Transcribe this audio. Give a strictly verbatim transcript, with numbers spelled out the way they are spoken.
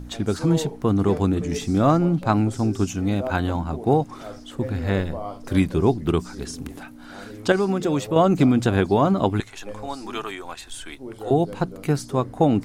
칠백삼십 번으로 보내주시면 방송 도중에 반영하고 소개해 드리도록 노력하겠습니다. 짧은 문자 오십 원, 긴 문자 백 원, 어플리케이션 콩은 무료로 이용하실 수 있고 팟캐스트와 콩